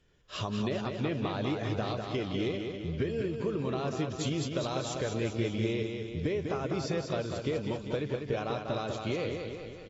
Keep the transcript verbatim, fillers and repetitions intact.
ہم نے اپنے مالی اہداف کے لیے بالکل مناسب چیز تلاش کرنے کے لیے بے تابی سے قرض کے مختلف اختیارات تلاش کیے۔